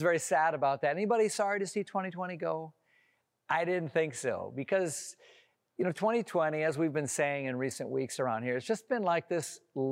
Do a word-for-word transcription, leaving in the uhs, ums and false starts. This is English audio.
very sad about that. Anybody sorry to see twenty twenty go? I didn't think so, because, you know, twenty twenty, as we've been saying in recent weeks around here, it's just been like this